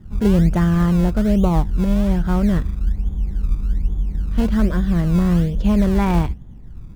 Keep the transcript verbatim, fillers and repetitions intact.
เปลี่ยนจานแล้วก็ไปบอกแม่เขาน่ะให้ทำอาหารใหม่แค่นั้นแหละ